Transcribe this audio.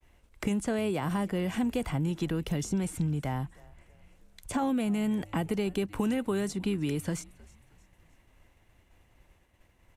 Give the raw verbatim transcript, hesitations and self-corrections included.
근처의 야학을 함께 다니기로 결심했습니다. 처음에는 아들에게 본을 보여주기 위해서